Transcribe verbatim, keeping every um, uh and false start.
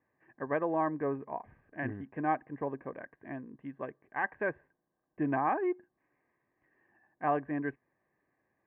a red alarm goes off, and mm-hmm. he cannot control the codex. And he's like, access denied? Alexander's